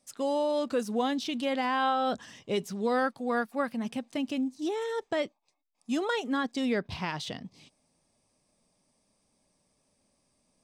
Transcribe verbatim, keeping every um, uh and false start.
school, because once you get out, it's work, work, work. And I kept thinking, yeah, but you might not do your passion.